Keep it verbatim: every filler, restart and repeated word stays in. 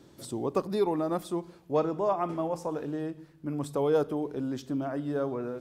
وتقديره لنفسه ورضاه عما وصل إليه من مستوياته الاجتماعية